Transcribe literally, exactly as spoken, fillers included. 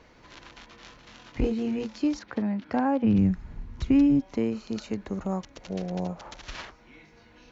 переведи с комментарием три тысячи дураков